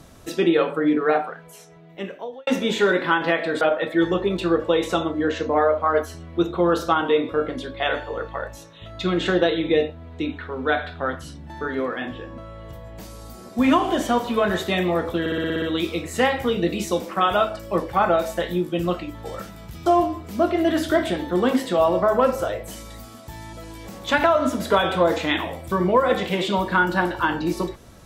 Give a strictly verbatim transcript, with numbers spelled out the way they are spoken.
this video for you to reference. And always be sure to contact your shop if you're looking to replace some of your Shibara parts with corresponding Perkins or Caterpillar parts to ensure that you get the correct parts for your engine. We hope this helped you understand more clearly exactly the diesel product or products that you've been looking for. So look in the description for links to all of our websites. Check out and subscribe to our channel for more educational content on diesel